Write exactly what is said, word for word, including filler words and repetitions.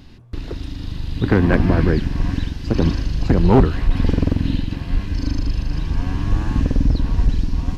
Look at her neck vibrate. It's like a, it's like a motor.